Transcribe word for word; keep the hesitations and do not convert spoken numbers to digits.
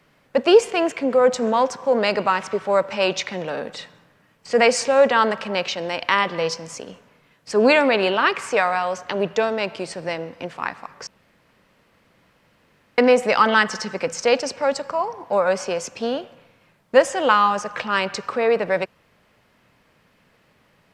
But these things can grow to multiple megabytes before a page can load. So they slow down the connection, they add latency. So we don't really like C R Ls, and we don't make use of them in Firefox. Then there's the Online Certificate Status Protocol, or O C S P. This allows a client to query the verification